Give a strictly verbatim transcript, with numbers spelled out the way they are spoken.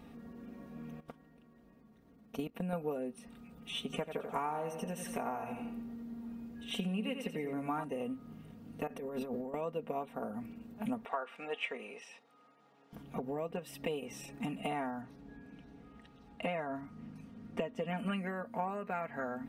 Deep in the woods, she kept her eyes to the sky. She needed to be reminded that there was a world above her and apart from the trees. A world of space and air. Air that didn't linger all about her